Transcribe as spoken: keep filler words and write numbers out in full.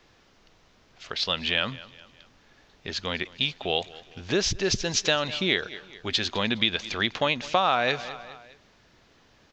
for Slim Jim is going to equal this distance down here, which is going to be the three point five